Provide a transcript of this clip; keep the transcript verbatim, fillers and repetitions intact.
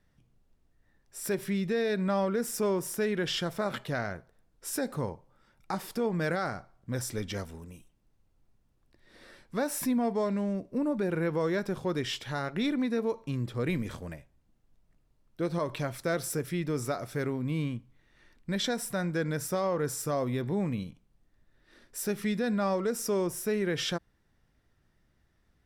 سفیده نالس و سیر شفق کرد، سکو افتو مره مثل جوونی. و سیما بانو اونو به روایت خودش تغییر میده و اینطوری میخونه: دو تا کفتر سفید و زعفرونی، نشستند نثار سایبونی. سفیده نالس و سیر شفق